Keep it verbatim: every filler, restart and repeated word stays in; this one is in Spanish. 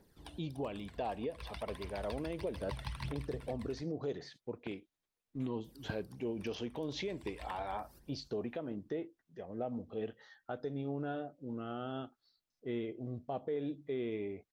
igualitaria, o sea, para llegar a una igualdad entre hombres y mujeres, porque nos, o sea, yo, yo soy consciente, a, históricamente, digamos, la mujer ha tenido una, una, eh, un papel eh,